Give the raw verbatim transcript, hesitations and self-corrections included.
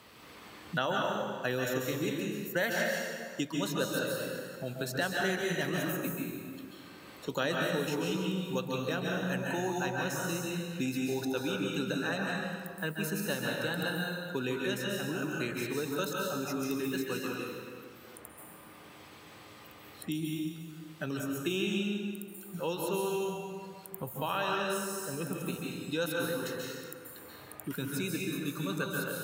Now I also came with fresh e-commerce website, homepage template in Angular fifteen. So guys, before showing working demo and code, I must say please watch the video till the end and please subscribe my channel for latest Angular updates. So guys, first I will show you the latest version. See Angular fifteen, also the files Angular fifteen, just go. You can see the e-commerce website.